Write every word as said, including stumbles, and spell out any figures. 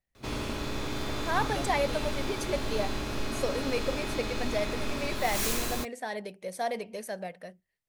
हाँ, पंचायत तो मुझे भी अच्छी लगती है। सो मेरे को भी अच्छी लगती है पंचायत, क्योंकि मेरी फैमिली में मतलब मेरे सारे देखते हैं, सारे देखते हैं एक साथ बैठकर।